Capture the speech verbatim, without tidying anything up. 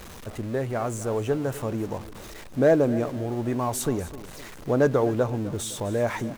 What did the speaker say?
الله عز وجل فريضة ما لم يأمروا بمعصية، وندعو لهم بالصلاح